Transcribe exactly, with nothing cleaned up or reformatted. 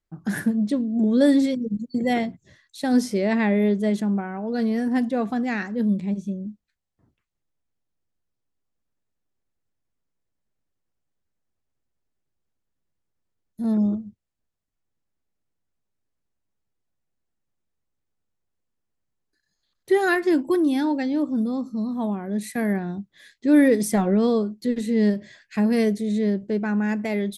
就无论是你是在上学还是在上班儿我感觉他就要放假就很开心。嗯对啊，而且过年我感觉有很多很好玩儿的事儿啊，就是小时候就是还会就是被爸妈带着